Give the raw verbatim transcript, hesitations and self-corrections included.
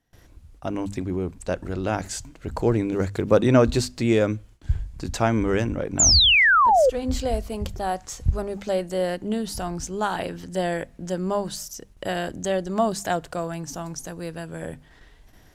I don't think we were that relaxed recording the record, but you know, just the um, the time we're in right now. But strangely, I think that when we play the new songs live, they're the most uh, they're the most outgoing songs that we've ever